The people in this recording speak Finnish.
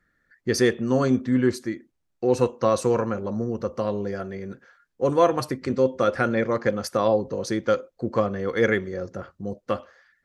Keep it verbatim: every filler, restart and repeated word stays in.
Ja se, että noin tylysti osoittaa sormella muuta tallia, niin on varmastikin totta, että hän ei rakenna sitä autoa, siitä kukaan ei ole eri mieltä, mutta